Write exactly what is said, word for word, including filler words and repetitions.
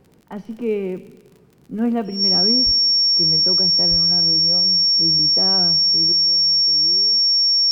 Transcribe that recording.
Así que no es la primera vez que me toca estar en una reunión de invitadas del Grupo de Montevideo.